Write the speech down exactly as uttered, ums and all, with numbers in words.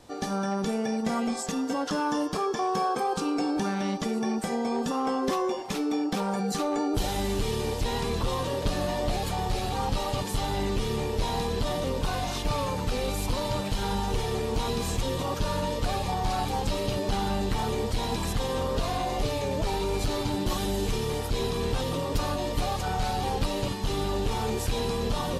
Are they nice to watch? I don't bother you, waiting for the road to turn. So when you take all the days and the others and you know they crash on this road. Are they nice to watch? I don't bother you, I don't take school anyways. And when you feel like you're done for the day, you won't feel like